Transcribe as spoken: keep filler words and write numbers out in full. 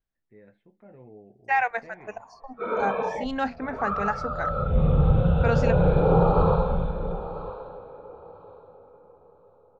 ¿De azúcar o, o Claro, me faltó el stevia? azúcar. Sí, no es que me faltó el azúcar. Pero sí le...